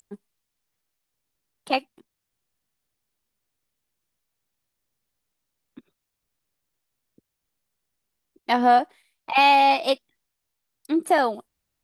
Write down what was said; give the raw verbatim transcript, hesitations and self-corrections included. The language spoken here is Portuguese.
Quer... Aham. É, e- então.